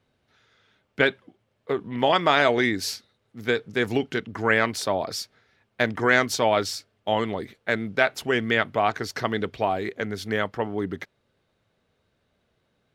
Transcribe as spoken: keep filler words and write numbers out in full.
But my mail is that they've looked at ground size and ground size only. And that's where Mount Barker's come into play and has now probably become